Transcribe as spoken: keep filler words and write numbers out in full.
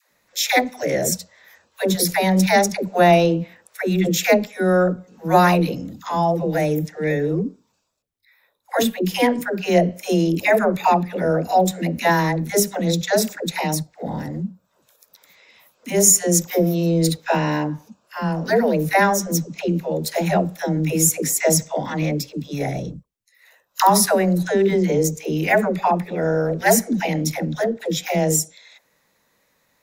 checklist, which is a fantastic way for you to check your writing all the way through. Of course, we can't forget the ever-popular Ultimate Guide. This one is just for task one. This has been used by uh, literally thousands of people to help them be successful on N T B A. Also included is the ever-popular lesson plan template, which has